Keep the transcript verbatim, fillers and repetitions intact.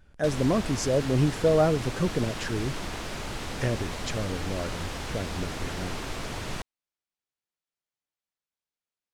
As the monkey said when he fell out of the coconut tree, added Charlie Marden, trying to make me laugh.